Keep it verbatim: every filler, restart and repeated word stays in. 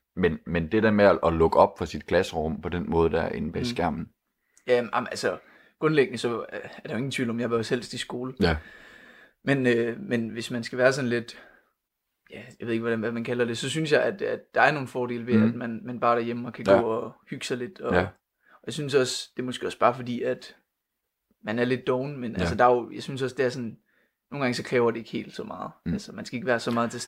Men, men det der med at, at lukke op for sit klasserum på den måde, der er inde bag mm. skærmen. Jamen, altså, grundlæggende så er der jo ingen tvivl om, jeg var jo helst i skole. Ja. Men, øh, men hvis man skal være sådan lidt, ja, jeg ved ikke, hvordan, hvad man kalder det, så synes jeg, at, at der er nogle fordele ved, mm. at man, man bare derhjemme og kan ja. gå og hygge sig lidt. Og, ja. og jeg synes også, det er måske også bare fordi, at man er lidt doven, men ja. altså, der er jo, jeg synes også, det er sådan, nogle gange så kræver det ikke helt så meget. Mm. Altså, man skal ikke være så meget til